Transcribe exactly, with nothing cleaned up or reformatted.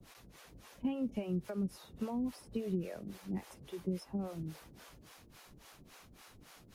painting from a small studio next to this home.